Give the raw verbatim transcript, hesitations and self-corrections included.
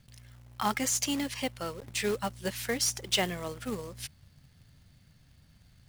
Augustine of Hippo drew up the first general rule